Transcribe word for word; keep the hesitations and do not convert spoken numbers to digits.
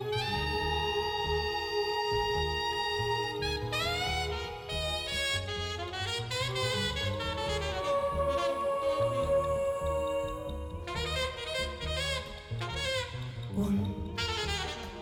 உன்